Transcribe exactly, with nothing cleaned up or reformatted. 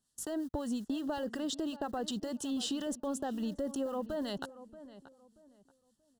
semn pozitiv al creșterii capacității și responsabilității europene.